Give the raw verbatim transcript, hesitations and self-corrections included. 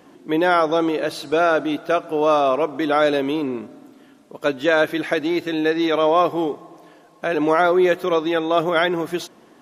من أعظم أسباب تقوى رب العالمين. وقد جاء في الحديث الذي رواه المعاوية رضي الله عنه في